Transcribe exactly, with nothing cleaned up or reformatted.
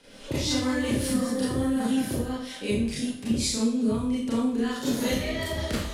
J'en l'effort dans leur ivoire et une creepy son dans des tangards.